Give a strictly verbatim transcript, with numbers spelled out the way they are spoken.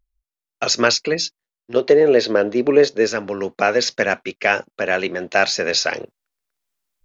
Els mascles no tenen les mandíbules desenvolupades per a picar per a alimentar-se de sang.